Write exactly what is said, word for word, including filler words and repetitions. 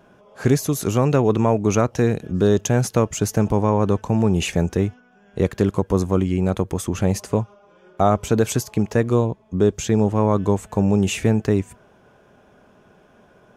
Chrystus żądał od Małgorzaty, by często przystępowała do Komunii Świętej, jak tylko pozwoli jej na to posłuszeństwo, a przede wszystkim tego, by przyjmowała Go w Komunii Świętej w